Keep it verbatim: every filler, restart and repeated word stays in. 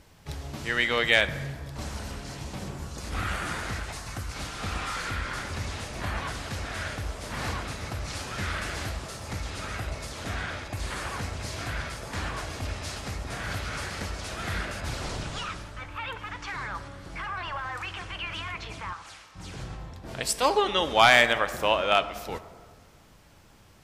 Here we go again. I still don't know why I never thought of that before.